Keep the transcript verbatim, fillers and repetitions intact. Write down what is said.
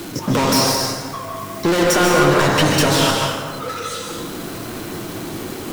but later on I picked up